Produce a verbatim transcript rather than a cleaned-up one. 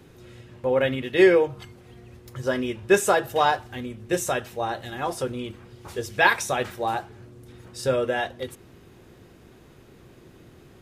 But what I need to do is I need this side flat, I need this side flat, and I also need this back side flat so that it's